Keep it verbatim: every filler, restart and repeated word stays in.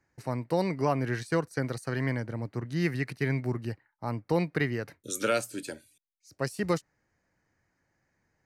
Антон, главный режиссер Центра современной драматургии в Екатеринбурге. Антон, привет. Здравствуйте. Спасибо, что